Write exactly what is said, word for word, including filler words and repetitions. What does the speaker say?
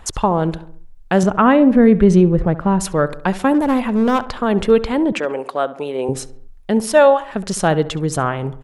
It's Pond. As I am very busy with my classwork, I find that I have not time to attend the German club meetings, and so have decided to resign.